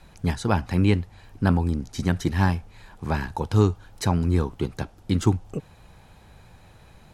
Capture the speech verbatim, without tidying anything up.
nhà xuất bản Thanh niên năm một nghìn chín trăm chín mươi hai và có thơ trong nhiều tuyển tập in chung.